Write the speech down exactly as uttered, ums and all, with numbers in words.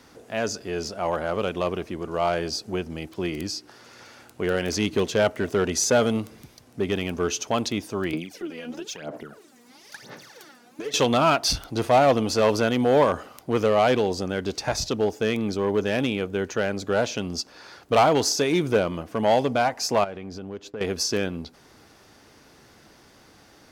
As is our habit, I'd love it if you would rise with me, please. We are in Ezekiel chapter thirty-seven, beginning in verse twenty-three through the end of the chapter. They shall not defile themselves any more with their idols and their detestable things, or with any of their transgressions, but I will save them from all the backslidings in which they have sinned.